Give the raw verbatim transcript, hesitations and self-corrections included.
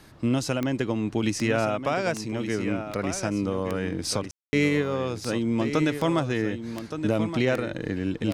No solamente con publicidad no paga, con sino publicidad que realizando paga, sino que eh, sorteos, hay un montón de formas de, de, de ampliar el, el